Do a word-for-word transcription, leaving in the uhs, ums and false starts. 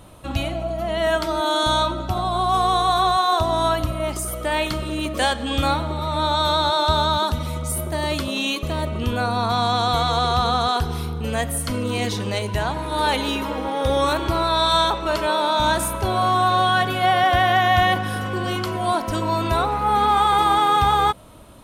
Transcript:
белом поле стоит одна, стоит одна над снежной далью на просторе.